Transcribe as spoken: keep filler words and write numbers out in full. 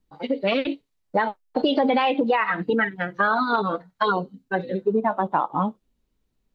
ถูกไหมแล้วพี่ก็จะได้ทุกอย่างที่มาอ๋ออ๋อก่อนเป็นที่ทกส